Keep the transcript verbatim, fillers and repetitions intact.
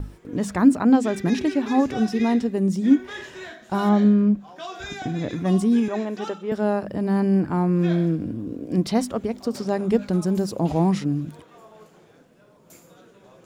ist ganz anders als menschliche Haut und sie meinte, wenn sie ähm, wenn sie jungen Tätowiererinnen ähm, ein Testobjekt sozusagen gibt, dann sind es Orangen.